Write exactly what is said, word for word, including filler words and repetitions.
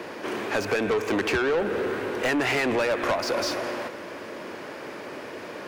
has been both the material and the hand layup process.